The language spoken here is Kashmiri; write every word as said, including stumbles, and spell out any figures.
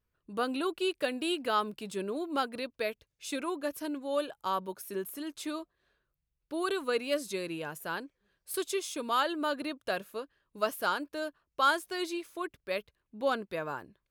بنگلو کی کنڈی گامٕکۍ جنوب مغرب پٮ۪ٹھ شروع گژھَن وول آبُک سلسلہٕ چھُ پوٗرٕ ؤرۍ یَس جٲری آسان، سُہ چھُ شمال مغرب طرفہٕ وسان تہٕ پانٛژتٲجی فٹ پٮ۪ٹھ بۄن پٮ۪وان۔